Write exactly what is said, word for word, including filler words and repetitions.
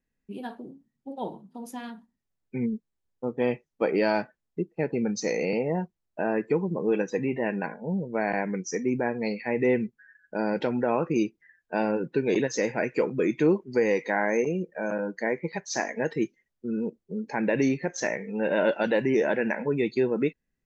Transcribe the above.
nghĩ là cũng cũng ổn, không sao. Ừ. Ok, vậy à, tiếp theo thì mình sẽ à, chốt với mọi người là sẽ đi Đà Nẵng và mình sẽ đi ba ngày hai đêm. Ờ, trong đó thì ờ, tôi nghĩ là sẽ phải chuẩn bị trước về cái ờ, cái cái khách sạn đó thì ừ, Thành đã đi khách sạn ở, ở đã đi ở Đà Nẵng bao giờ chưa và biết